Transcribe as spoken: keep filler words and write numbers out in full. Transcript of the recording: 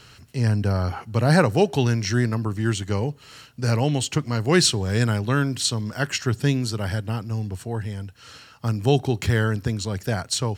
And uh, but I had a vocal injury a number of years ago that almost took my voice away, and I learned some extra things that I had not known beforehand on vocal care and things like that. So